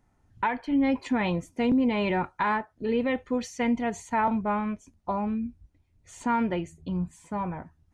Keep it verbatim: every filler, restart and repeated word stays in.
Alternate trains terminate at Liverpool Central southbound on Sundays in summer.